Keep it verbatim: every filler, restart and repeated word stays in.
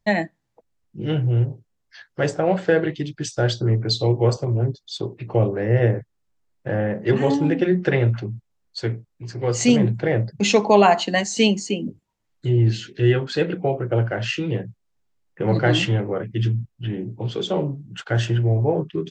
É. Uhum. Mas tá uma febre aqui de pistache também. O pessoal gosta muito. Sou picolé. É, eu gosto muito Ah, daquele Trento. Você, você gosta também do sim. Trento? O chocolate, né? Sim, sim. Isso. E aí eu sempre compro aquela caixinha. Tem uma Uhum. caixinha agora aqui de, de como se fosse uma de caixinha de bombom, tudo.